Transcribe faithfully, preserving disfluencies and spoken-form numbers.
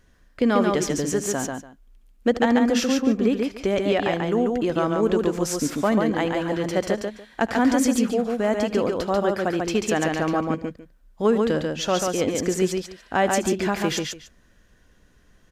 Genau, genau wie dessen Besitzer. Mit, Mit einem, einem geschulten Blick, der ihr ein Lob ihrer modebewussten Freundin eingehandelt hätte, erkannte sie die hochwertige und teure Qualität seiner Klamotten. Röte schoss ihr ins Gesicht, als sie die Kaffee